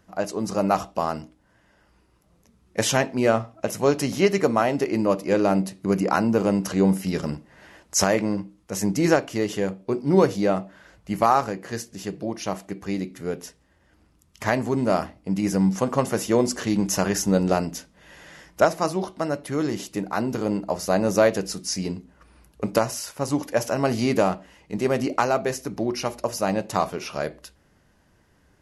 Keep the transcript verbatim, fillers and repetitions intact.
als unsere Nachbarn. Es scheint mir, als wollte jede Gemeinde in Nordirland über die anderen triumphieren, zeigen, dass in dieser Kirche und nur hier die wahre christliche Botschaft gepredigt wird. Kein Wunder in diesem von Konfessionskriegen zerrissenen Land. Das versucht man natürlich, den anderen auf seine Seite zu ziehen. Und das versucht erst einmal jeder, indem er die allerbeste Botschaft auf seine Tafel schreibt.